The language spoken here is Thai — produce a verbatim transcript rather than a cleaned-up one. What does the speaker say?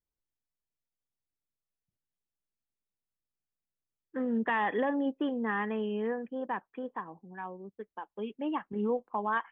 อืมแต่เรื่องนี้จริงนะในเรื่องที่แบบพี่สาวของเรารู้สึกแบบเฮ้ยไม่อยากมีลูกเพราะว่า